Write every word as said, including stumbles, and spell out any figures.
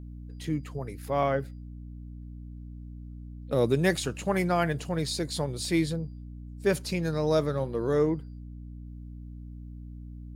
two twenty-five. Uh, the Knicks are twenty-nine and twenty-six on the season, fifteen and eleven on the road.